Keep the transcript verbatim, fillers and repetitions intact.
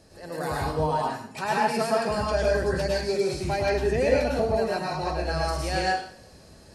In round one, Patterson contract for next U F C fight. Today, an opponent have not been announced yet.